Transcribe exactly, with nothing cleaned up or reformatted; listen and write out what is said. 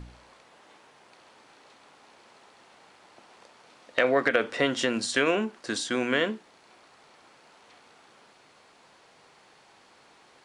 And we're going to pinch and zoom to zoom in.